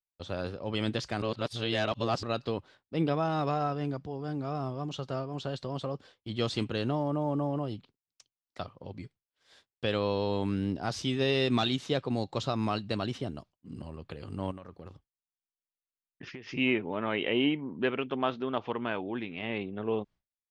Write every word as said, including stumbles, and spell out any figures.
O sea, obviamente es que los eso ya era todo el rato, venga, va, va, venga, pues, venga, va, vamos hasta, vamos a esto, vamos a lo otro. Y yo siempre, no, no, no, no. Y claro, obvio. Pero mm, así de malicia como cosa mal de malicia, no, no lo creo, no, no recuerdo. Es que sí, bueno, ahí, ahí de pronto más de una forma de bullying, ¿eh? Y no lo,